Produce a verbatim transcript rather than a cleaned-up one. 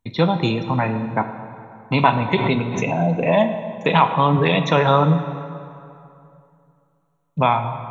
Thì trước á thì sau này gặp mấy bạn mình thích thì mình sẽ dễ dễ học hơn, dễ chơi hơn. Vâng.